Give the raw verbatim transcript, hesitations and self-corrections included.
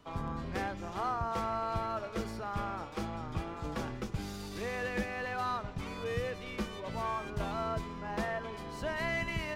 At the heart of the sun, really, really wanna be with you. I wanna love you madly, Saint